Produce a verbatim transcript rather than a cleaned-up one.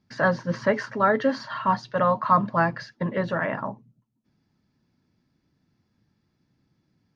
as the sixth largest hospital complex in Israel.